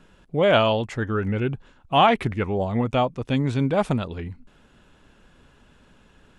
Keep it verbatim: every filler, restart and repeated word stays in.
Well, Trigger admitted, I could get along without the things indefinitely.